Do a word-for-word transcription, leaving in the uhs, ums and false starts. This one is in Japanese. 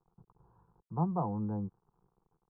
バンバンオンライン